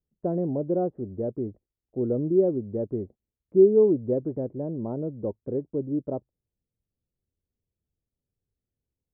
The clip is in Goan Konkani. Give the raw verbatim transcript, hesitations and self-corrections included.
ताणें मद्रास विद्यापीठ, कोलंबिया विद्यापीठ, केयो विद्यापीठांतल्यान मानद डॉक्टरेट पदवी प्राप्त